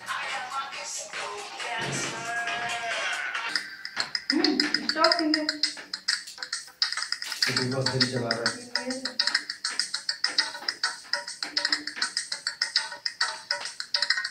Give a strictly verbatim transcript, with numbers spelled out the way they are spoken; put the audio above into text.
चला रहा है